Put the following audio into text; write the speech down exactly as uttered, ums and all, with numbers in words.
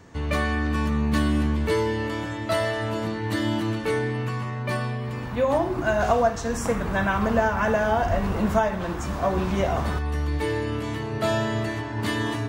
اليوم أول جلسة بدنا نعملها على الانفايرمنت أو البيئة.